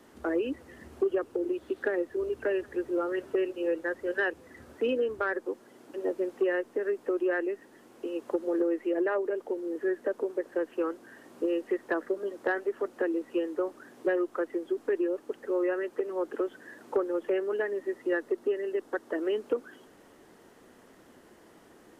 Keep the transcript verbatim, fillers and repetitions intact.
país, cuya política es única y exclusivamente del nivel nacional. Sin embargo, en las entidades territoriales, eh, como lo decía Laura al comienzo de esta conversación, eh, se está fomentando y fortaleciendo la educación superior, porque obviamente nosotros conocemos la necesidad que tiene el departamento